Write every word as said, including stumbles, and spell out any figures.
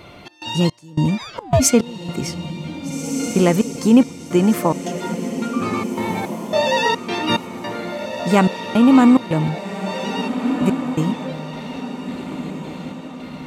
Για εκείνη τη σελήνη της, δηλαδή εκείνη που δίνει φως. Για μένα είναι η μανούλα μου, δηλαδή